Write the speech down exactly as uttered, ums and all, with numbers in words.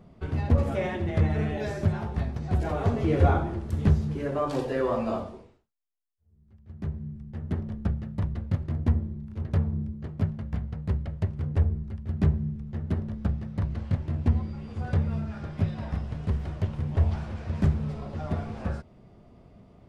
Kievan 못해왔나?